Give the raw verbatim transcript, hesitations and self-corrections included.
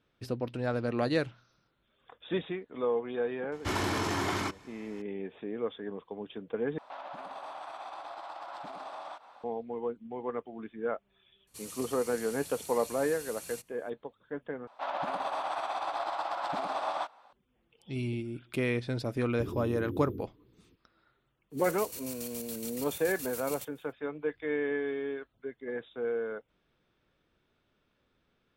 ¿Tuviste oportunidad de verlo ayer? Sí, sí, lo vi ayer y, y sí, lo seguimos con mucho interés. Muy, buen, muy buena publicidad, incluso en avionetas por la playa, que la gente, hay poca gente que no... ¿Y qué sensación le dejó ayer el cuerpo? Bueno, mmm, no sé, me da la sensación de que, de que es... Eh,